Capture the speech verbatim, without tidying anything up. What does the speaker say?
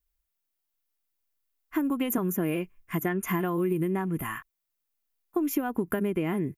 한국의 정서에 가장 잘 어울리는 나무다. 홍시와 곶감에 대한